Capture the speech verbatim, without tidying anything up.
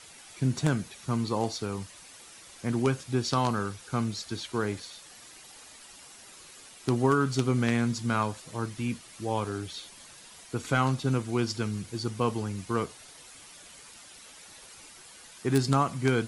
Contempt comes also, and with dishonor comes disgrace. The words of a man's mouth are deep waters. The fountain of wisdom is a bubbling brook. It is not good